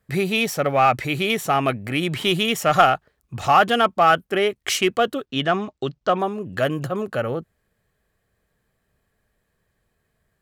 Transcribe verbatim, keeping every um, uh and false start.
भिः सर्वाभिः सामग्रीभिः सह भाजनपात्रे क्षिपतु इदम् उत्तमं गन्धं करोति।